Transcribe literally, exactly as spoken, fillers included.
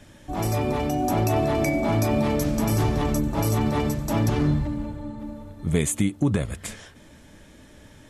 Vesti u devet.